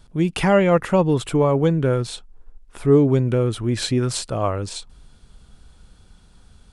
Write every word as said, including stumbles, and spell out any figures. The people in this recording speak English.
We carry our troubles to our windows. Through windows we see the stars.